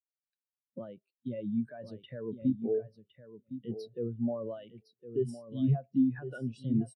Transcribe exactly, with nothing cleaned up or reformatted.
like, yeah, you guys like, are terrible yeah, people. You guys are terrible people. It's, it was more like, it's, it was this, more like you have to, you have to understand this